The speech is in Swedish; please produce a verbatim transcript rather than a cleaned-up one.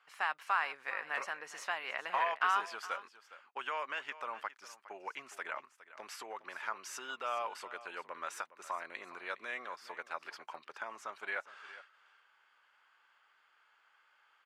Fab Five när det sändes i Sverige, eller hur? Ja, precis, just det. Och jag, mig hittade de faktiskt på Instagram. De såg min hemsida och såg att jag jobbar med setdesign och inredning och såg att jag hade liksom kompetensen för det.